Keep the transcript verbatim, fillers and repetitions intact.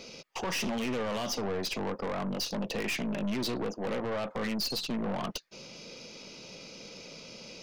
Fortunately, there are lots of ways to work around this limitation and use it with whatever operating system you want.